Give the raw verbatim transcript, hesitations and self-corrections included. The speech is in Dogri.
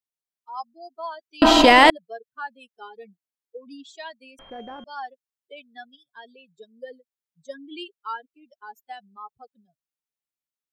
आबोबा ते शैल बरखा दे कारण ओडिशा दे सदाब्हार ते नमीं आह्‌ले जंगल जंगली आर्किड आस्तै माफक न।